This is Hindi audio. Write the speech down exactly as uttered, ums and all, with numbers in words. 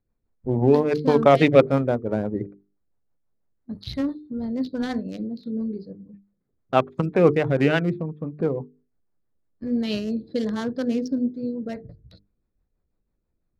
वो मेरे को अच्छा, काफ़ी पसंद लग रहा है अभी। अच्छा, मैंने सुना नहीं है, मैं सुनूँगी ज़रूर। आप सुनते हो क्या? हरियाणवी सॉन्ग सुनते हो? नहीं, फिलहाल तो नहीं सुनती हूँ बट